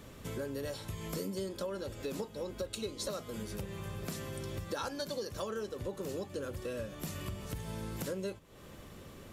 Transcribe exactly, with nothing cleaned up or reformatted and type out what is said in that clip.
なんでね、全然倒れなくて、もっと本当は綺麗にしたかったんですよ。で、あんなとこで倒れると僕も思ってなくて、なんで